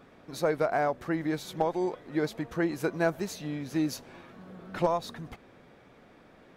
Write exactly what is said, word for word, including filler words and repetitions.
Over our previous model, U S B Pre, is that now this uses class compliant